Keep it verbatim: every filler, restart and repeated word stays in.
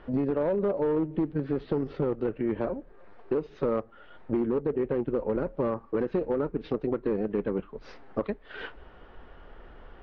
These are all the O L T P systems uh, that you have. Yes, uh, we load the data into the O LAP. Uh, when I say O LAP, it's nothing but the data warehouse. Okay.